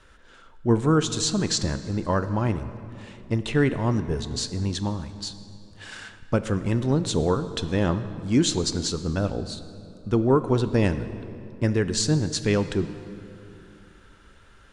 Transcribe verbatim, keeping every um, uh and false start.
were versed to some extent in the art of mining and carried on the business in these mines. But from indolence or, to them, uselessness of the metals, the work was abandoned, and their descendants failed to